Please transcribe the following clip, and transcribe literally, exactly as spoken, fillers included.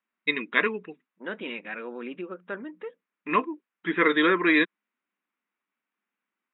Tiene un cargo, po. ¿No tiene cargo político actualmente? No, po. Si se retiró de Providencia.